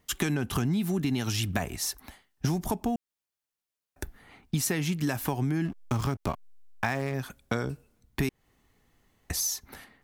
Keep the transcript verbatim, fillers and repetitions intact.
que notre niveau d'énergie baisse. Je vous propose, il s'agit de la formule repas. R E P S.